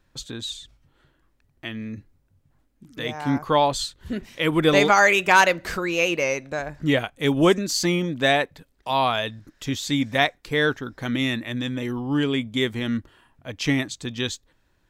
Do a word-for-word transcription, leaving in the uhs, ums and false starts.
justice and they yeah. can cross. It would. They've already got him created. Yeah, it wouldn't seem that odd to see that character come in and then they really give him a chance to just